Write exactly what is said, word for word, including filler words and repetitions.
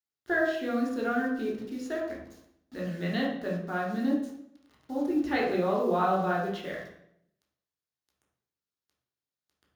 First, she only stood on her feet a few seconds, then a minute, then five minutes, holding tightly all the while by the chair.